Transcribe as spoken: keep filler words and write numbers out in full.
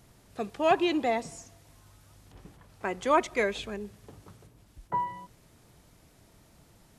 from Porgy and Bess by George Gershwin.